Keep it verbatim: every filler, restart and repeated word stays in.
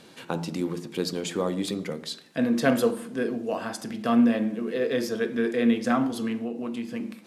and to deal with the prisoners who are using drugs. And in terms of the, what has to be done then, is there any examples? I mean, what, what do you think